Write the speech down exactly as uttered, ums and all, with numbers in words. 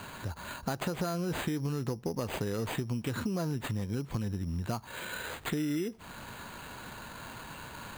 아차상을 세 분을 더 뽑았어요. 세 분께 흑마늘 진액을 보내드립니다. 저희